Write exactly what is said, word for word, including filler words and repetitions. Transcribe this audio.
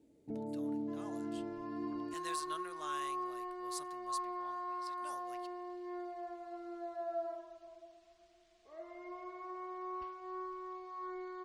people don't acknowledge. And there's an underlying, like, well, something must be wrong with me. It's like, no, like,